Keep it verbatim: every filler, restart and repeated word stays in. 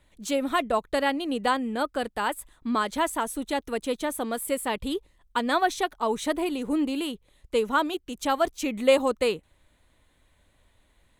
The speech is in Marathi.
जेव्हा डॉक्टरांनी निदान न करताच माझ्या सासूच्या त्वचेच्या समस्येसाठी अनावश्यक औषधे लिहून दिली तेव्हा मी तिच्यावर चिडले होते.